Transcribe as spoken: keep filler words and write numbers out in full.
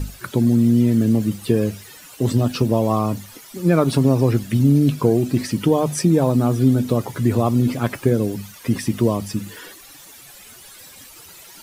k tomu nie menovite označovala, nerad by som to nazval, že vinníkov tých situácií, ale nazvime to ako keby hlavných aktérov tých situácií.